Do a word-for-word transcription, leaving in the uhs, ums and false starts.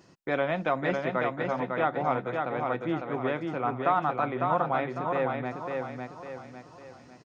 Peale nende on meistriga ikka saanud pea kohale tõsta veel vaid viis klubi F C Lantana, Tallinna Norma, F C T V M.